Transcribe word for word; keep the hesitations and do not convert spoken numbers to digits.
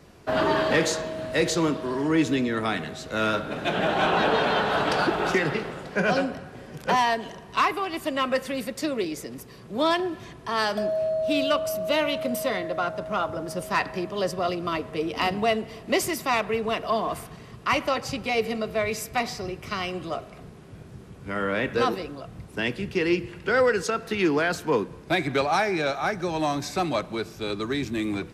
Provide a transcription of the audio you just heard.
Ex excellent reasoning, Your Highness. Uh... Kitty? um, um, I voted for number three for two reasons. One, um, he looks very concerned about the problems of fat people, as well he might be. And when Missus Fabry went off, I thought she gave him a very specially kind look. All right. Loving look. Thank you, Kitty. Durward, it's up to you. Last vote. Thank you, Bill. I, uh, I go along somewhat with uh, the reasoning that